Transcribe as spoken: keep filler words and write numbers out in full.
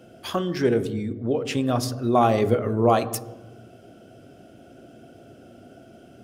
hundred of you watching us live right